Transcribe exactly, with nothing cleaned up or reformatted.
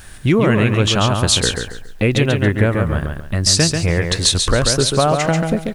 You are an English officer, agent of your government, and sent here to suppress this vile traffic?